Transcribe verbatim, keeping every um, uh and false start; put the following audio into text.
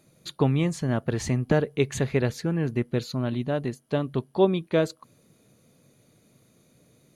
comienzan a presentar exageraciones de personalidades tanto cómicas como